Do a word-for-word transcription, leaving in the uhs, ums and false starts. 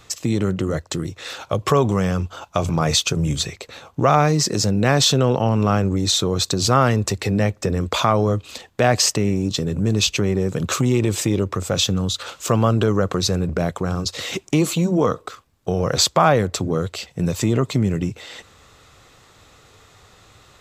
Theater Directory, a program of Maestra Music. Rise is a national online resource designed to connect and empower backstage and administrative and creative theater professionals from underrepresented backgrounds. If you work or aspire to work in the theater community,